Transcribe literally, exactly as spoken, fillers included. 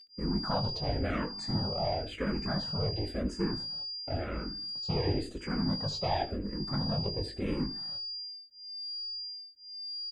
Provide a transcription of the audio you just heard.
we called a timeout to uh, strategize for our defensive um, series to try to make a stop and, and put an end to this game.